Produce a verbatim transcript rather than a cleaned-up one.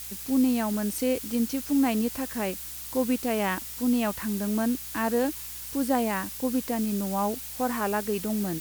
पुणेयाव मोनसे दिन्थिफुंनायनि थाखाय कविताया पुणेयाव थांदोंमोन आरो पुजाया कवितानि न'आव हरहालागै दंमोन।